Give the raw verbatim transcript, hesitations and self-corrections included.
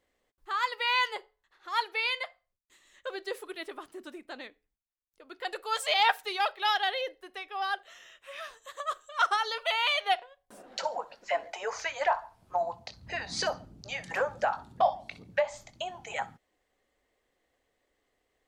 Albin! Albin! Ja, men du får gå ner till vattnet och titta nu. Ja, men kan du gå och se efter? Jag klarar inte, tänk om han... Albin! Tåg femtiofyra mot Husum, Njurunda och Västindien.